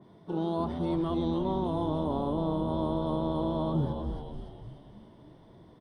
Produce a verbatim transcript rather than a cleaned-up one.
رحم الله